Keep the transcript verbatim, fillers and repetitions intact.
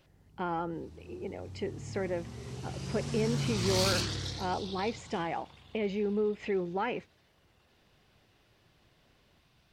um, you know, to sort of uh, put into your uh, lifestyle as you move through life.